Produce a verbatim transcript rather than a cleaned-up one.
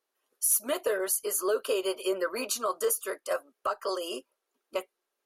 Smithers is located in the Regional District of Buccleuch,